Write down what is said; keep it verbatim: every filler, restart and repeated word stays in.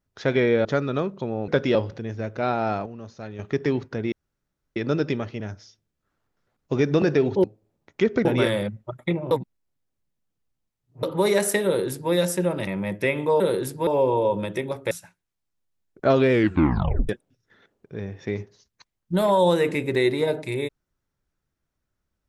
Ya que achando, ¿no? Como expectativas vos tenés de acá a unos años, ¿qué te gustaría? ¿En dónde te imaginas? ¿O qué, dónde te gusta? ¿Qué Uh, esperarías? me imagino. Voy a ser, voy a ser honesto, me tengo, me tengo esperanza. Ah, ok, eh, sí. No, de que creería que